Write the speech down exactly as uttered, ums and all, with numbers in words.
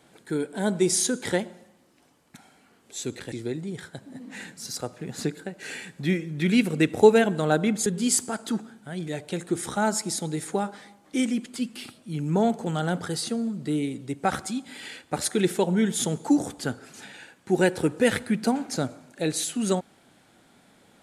qu'un des secrets, secret, je vais le dire, ce ne sera plus un secret, du, du livre des Proverbes dans la Bible ne disent pas tout. Hein, il y a quelques phrases qui sont des fois elliptiques. Il manque, on a l'impression, des, des parties, parce que les formules sont courtes. Pour être percutantes, elles sous-entendent